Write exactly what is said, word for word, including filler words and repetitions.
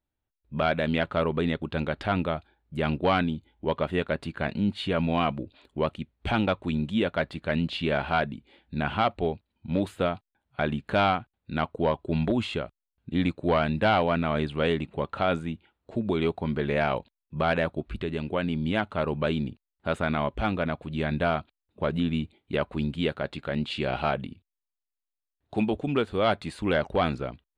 Baada ya miaka arobaini ya kutangatanga jangwani, wakafika katika nchi ya Moabu, wakipanga kuingia katika nchi ya ahadi. Na hapo Musa alikaa na kuwakumbusha ili kuwaandaa wana wa Israeli kwa kazi kubwa iliyoko mbele yao. Baada ya kupita jangwani miaka arobaini, sasa anawapanga na kujiandaa kwa ajili ya kuingia katika nchi ya ahadi. Kumbukumbu la Torati sura ya kwanza